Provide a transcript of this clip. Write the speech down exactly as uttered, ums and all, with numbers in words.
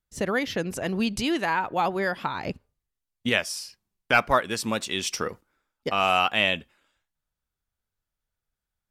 considerations, and we do that while we're high. Yes, that part, this much is true. Yes. Uh, and